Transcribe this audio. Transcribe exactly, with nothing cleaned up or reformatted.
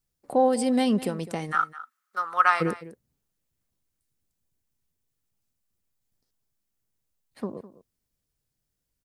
工事免許みたいなのもらえる。そう。